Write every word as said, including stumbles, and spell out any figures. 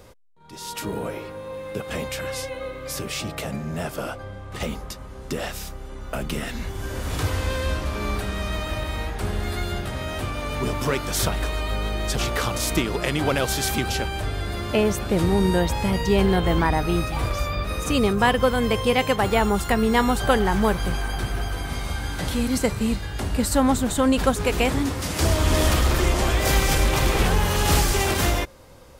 Destroy the paintress, so she can never paint death again. We'll break the cycle, so she can't steal anyone else's future. Este mundo está lleno de maravillas. Sin embargo, donde quiera que vayamos, caminamos con la muerte. ¿Quieres decir que somos los únicos que quedan?